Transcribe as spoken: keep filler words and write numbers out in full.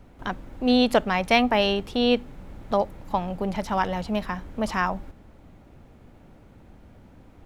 มีจดหมายแจ้งไปที่โต๊ะของคุณชัชวัฒน์แล้วใช่ไหมคะเมื่อเช้า